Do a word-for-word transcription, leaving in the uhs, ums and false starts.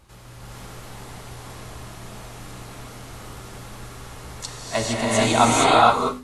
As you can see, I'm